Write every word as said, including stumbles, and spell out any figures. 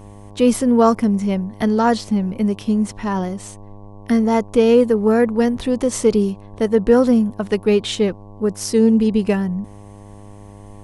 Jason welcomed him and lodged him in the king's palace. And that day the word went through the city that the building of the great ship would soon be begun.